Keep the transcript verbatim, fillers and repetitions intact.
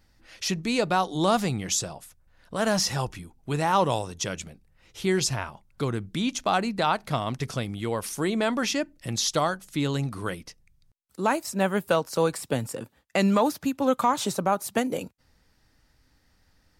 should be about loving yourself. Let us help you without all the judgment. Here's how. Go to beachbody dot com to claim your free membership and start feeling great. Life's never felt so expensive, and most people are cautious about spending.